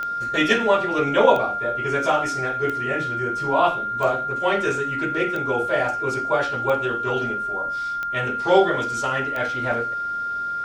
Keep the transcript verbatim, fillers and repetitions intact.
They didn't want people to know about that because that's obviously not good for the engine to do it too often. But the point is that you could make them go fast. It was a question of what they were building it for. And the program was designed to actually have it